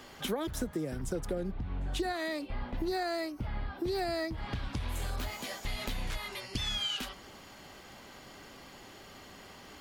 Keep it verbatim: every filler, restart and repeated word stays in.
drops at the end. So it's going yang, yang, yang.